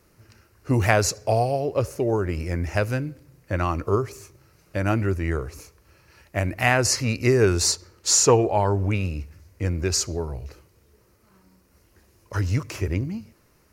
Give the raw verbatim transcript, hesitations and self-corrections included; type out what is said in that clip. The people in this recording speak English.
who has all authority in heaven and on earth and under the earth. And as he is, so are we in this world. Are you kidding me?